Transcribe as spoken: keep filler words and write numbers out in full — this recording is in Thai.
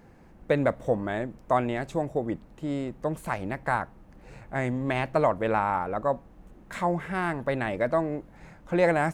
เป็นแบบผมไหมตอนนี้ช่วงโควิดที่ต้องใส่หน้ากากไอ้แมสตลอดเวลาแล้วก็เข้าห้างไปไหนก็ต้องเขาเรียกนะ